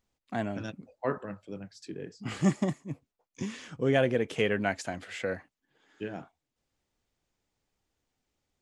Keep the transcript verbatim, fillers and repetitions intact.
I know. And then heartburn for the next two days. We got to get it catered next time for sure. Yeah.